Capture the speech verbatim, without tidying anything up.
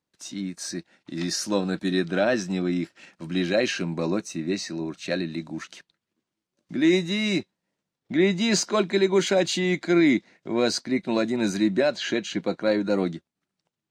птицы, и, словно передразнивая их, в ближайшем болоте весело урчали лягушки. — Гляди! Гляди, сколько лягушачьей икры! — воскликнул один из ребят, шедший по краю дороги.